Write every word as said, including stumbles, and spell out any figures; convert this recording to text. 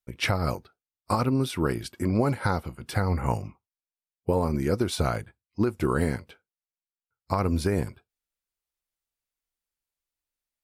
A child, Autumn was raised in one half of a townhome, while on the other side lived her aunt. Autumn's aunt